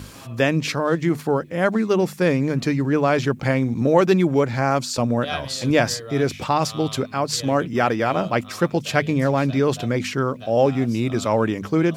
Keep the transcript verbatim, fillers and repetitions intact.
then charge you for every little thing until you realize you're paying more than you would have somewhere yeah, else. I mean, and yes, it is possible to outsmart yada yada, like triple checking airline deals to make sure all you need is already included.